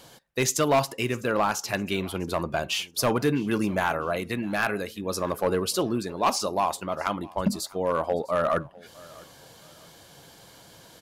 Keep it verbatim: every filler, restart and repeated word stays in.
they still lost eight of their last ten games when he was on the bench. So it didn't really matter, right? It didn't matter that he wasn't on the floor. They were still losing. A loss is a loss, no matter how many points you score or, hold, or, or